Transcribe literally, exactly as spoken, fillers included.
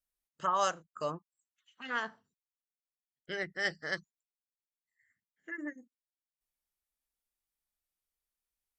Porco. Ah.